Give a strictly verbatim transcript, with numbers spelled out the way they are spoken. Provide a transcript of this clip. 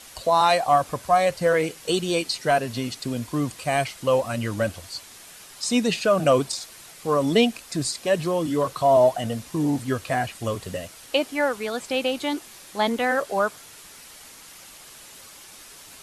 Apply our proprietary eighty-eight strategies to improve cash flow on your rentals. See the show notes for a link to schedule your call and improve your cash flow today. If you're a real estate agent, lender, or